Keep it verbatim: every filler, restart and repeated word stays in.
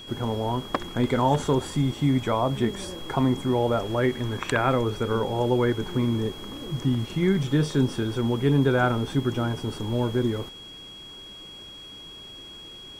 we come along. Now you can also see huge objects coming through all that light in the shadows that are all the way between the, the huge distances, and we'll get into that on the supergiants in some more video.